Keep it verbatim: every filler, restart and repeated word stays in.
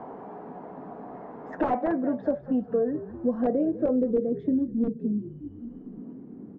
Scattered groups of people were hurrying from the direction of Buchan.